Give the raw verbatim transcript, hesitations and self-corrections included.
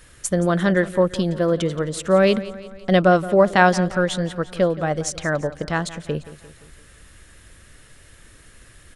Then one hundred fourteen villages were destroyed, and above four thousand persons were killed by this terrible catastrophe.